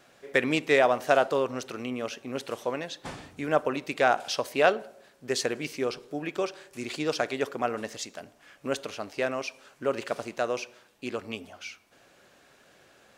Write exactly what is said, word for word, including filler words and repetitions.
permite avanzar a todos nuestros niños y nuestros jóvenes, y una política social de servicios públicos dirigidos a aquellos que más lo necesitan, nuestros ancianos, los discapacitados y los niños.